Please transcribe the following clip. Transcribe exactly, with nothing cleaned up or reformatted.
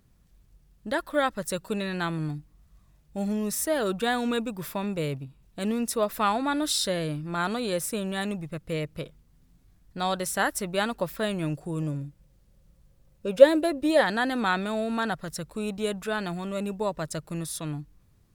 Da koro apataku ne nam no, ohunu sɛ odwan nwoma bi gu fam baabi. Ɛno nti wɔfa nwoma no hyɛe ma no yɛ sɛ nnwan no bi pɛpɛɛpɛ. Na wɔde saa tebea no kɔfa nnwankuo no mu. Odwan ba bi a na ne maame nwoma na pataku yi de adura ne ho no ani bɔɔ pataku no so no,